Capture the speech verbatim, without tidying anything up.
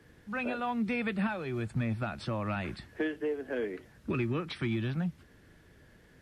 Bring uh, along David Howie with me, if that's all right. Who's David Howie? Well, he works for you, doesn't he?